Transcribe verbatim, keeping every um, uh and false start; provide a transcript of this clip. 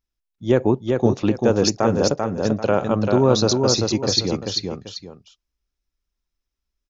Hi ha hagut conflicte d'estàndard entre ambdues especificacions.